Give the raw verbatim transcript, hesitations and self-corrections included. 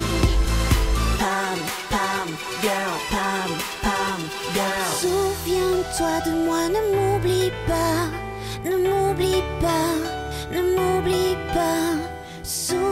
Pam, Pam, girl, Pam, Pam, girl. Souviens-toi de moi, ne m'oublie pas, ne m'oublie pas, ne m'oublie pas.